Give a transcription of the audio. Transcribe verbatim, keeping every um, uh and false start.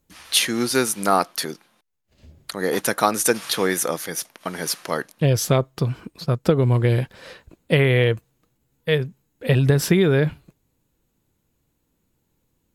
chooses not to. Okay, it's a constant choice of his on his part. Exacto, exacto, como que eh, él, él decide